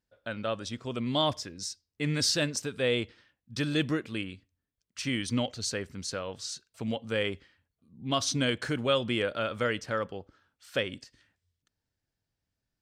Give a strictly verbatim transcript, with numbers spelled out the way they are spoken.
and others, you call them martyrs, in the sense that they deliberately choose not to save themselves from what they must know could well be a, a very terrible fate.